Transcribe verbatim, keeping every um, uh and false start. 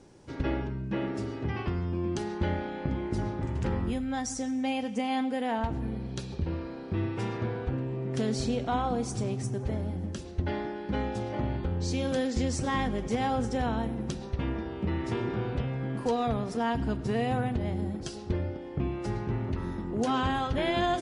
You must have made a damn good offer, 'cause she always takes the bed. She looks just like the devil's daughter, quarrels like a baroness. Wild as